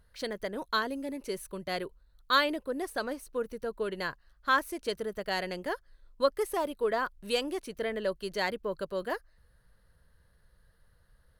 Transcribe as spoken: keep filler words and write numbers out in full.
క్షణతను ఆలింగనం చేసుకుంటారు. ఆయనకున్న సమయస్ఫూర్తితో కూడిన హాస్యచతురత కారణంగా ఒక్కసారి కూడా వ్యంగ్య చిత్రణలోకి జారిపోకపోగా.